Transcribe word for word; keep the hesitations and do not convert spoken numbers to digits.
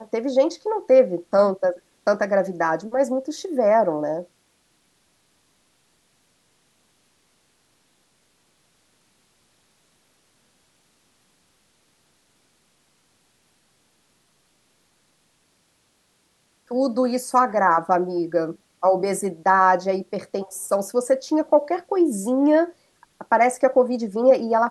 Teve gente que não teve tanta, tanta gravidade, mas muitos tiveram, né? Tudo isso agrava, amiga. A obesidade, a hipertensão. Se você tinha qualquer coisinha, parece que a Covid vinha e ela